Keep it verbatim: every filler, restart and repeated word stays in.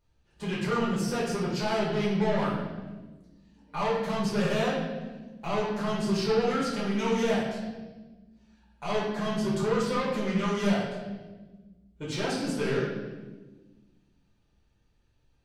to determine the sex of a child being born. Out comes the head, out comes the shoulders, can we know yet? Out comes the torso, can we know yet? The chest is there.